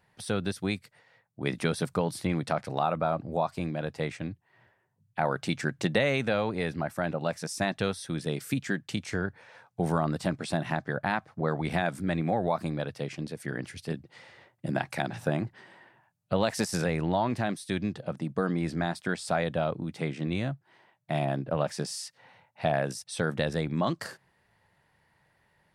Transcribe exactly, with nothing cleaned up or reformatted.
episode this week with Joseph Goldstein. We talked a lot about walking meditation. Our teacher today, though, is my friend Alexis Santos, who's a featured teacher over on the ten percent Happier app, where we have many more walking meditations if you're interested in that kind of thing. Alexis is a longtime student of the Burmese master Sayadaw U Tejaniya, and Alexis has served as a monk